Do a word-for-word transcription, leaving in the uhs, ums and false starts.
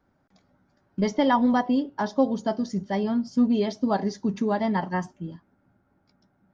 Beste lagun bati asko gustatu zitzaion zubi estu arriskutsuaren argazkia.